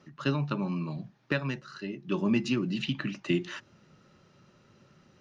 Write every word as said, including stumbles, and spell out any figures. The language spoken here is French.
Le présent amendement permettrait de remédier aux difficultés